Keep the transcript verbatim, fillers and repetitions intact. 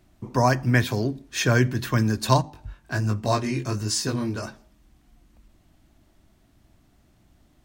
Bright metal showed between the top and the body of the cylinder.